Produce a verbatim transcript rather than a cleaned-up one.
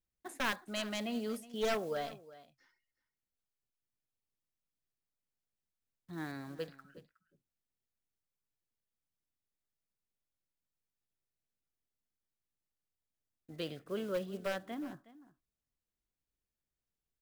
साथ में मैंने यूज किया हुआ है। हाँ बिल्कुल। बिल्कुल वही बात है ना।